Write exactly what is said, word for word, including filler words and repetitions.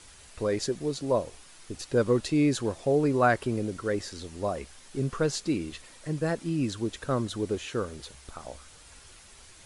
place it was low. Its devotees were wholly lacking in the graces of life, in prestige, and that ease which comes with assurance of power.